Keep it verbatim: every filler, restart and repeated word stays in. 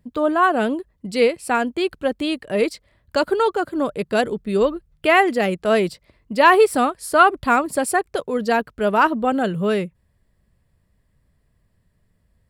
तोला रङ्ग, जे शान्तिक प्रतीक अछि, कखनो कखनो एकर उपयोग कयल जाइत अछि जाहिसँ सभ ठाम सशक्त ऊर्जाक प्रवाह बनल होय।